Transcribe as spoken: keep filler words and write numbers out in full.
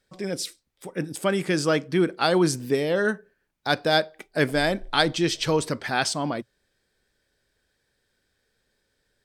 something that's it's funny because like, dude, I was there at that event. I just chose to pass on my